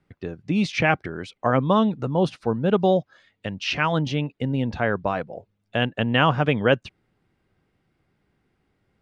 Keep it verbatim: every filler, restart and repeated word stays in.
these chapters are among the most formidable and challenging in the entire Bible. And, and now having read through